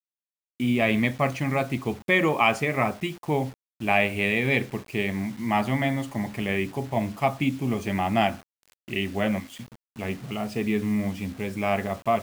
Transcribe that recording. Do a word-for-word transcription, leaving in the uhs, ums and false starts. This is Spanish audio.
y ahí me parché un ratico, pero hace ratico la dejé de ver porque más o menos como que le dedico para un capítulo semanal. Y bueno, la, la serie es muy, siempre es larga, parce.